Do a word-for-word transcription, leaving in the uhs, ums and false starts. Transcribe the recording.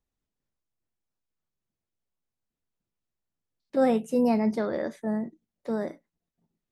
对，今年的九月份，对。